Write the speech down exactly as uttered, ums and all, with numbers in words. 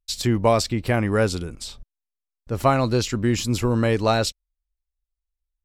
to Bosque County residents. The final distributions were made last